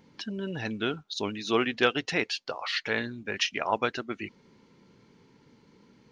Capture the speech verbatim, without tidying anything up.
Die Hände sollen die Solidarität darstellen, welche die Arbeiter bewegt.